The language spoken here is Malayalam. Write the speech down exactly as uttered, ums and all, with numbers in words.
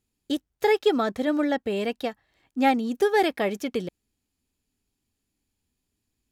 ഇത്രയ്ക്ക് മധുരമുള്ള പേരക്ക ഞാൻ ഇതുവരെ കഴിച്ചിട്ടില്ല!